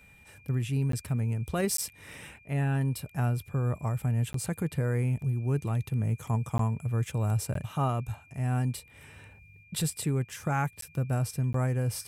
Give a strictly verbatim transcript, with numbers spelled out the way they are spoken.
The regime is coming in place, and as per our financial secretary, we would like to make Hong Kong a virtual asset hub, and just to attract the best and brightest